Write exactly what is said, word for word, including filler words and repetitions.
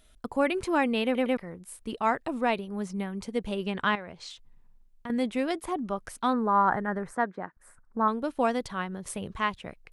According to our native records, the art of writing was known to the pagan Irish, and the Druids had books on law and other subjects long before the time of Saint Patrick.